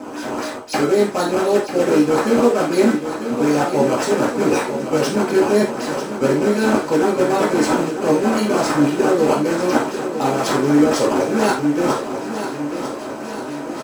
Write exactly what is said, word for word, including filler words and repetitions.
Se ve españoles por el destino también de la población activa. Pues no que permita con algo más de común y más vigilado al menos a la seguridad social.